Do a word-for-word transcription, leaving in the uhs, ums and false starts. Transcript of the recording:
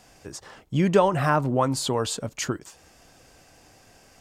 You don't have one source of truth.